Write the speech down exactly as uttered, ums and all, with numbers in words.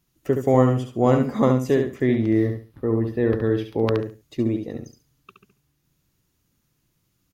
performs one concert per year for which they rehearse for two weekends.